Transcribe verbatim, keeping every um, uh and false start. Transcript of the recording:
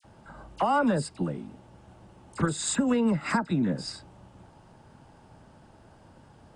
honestly pursuing happiness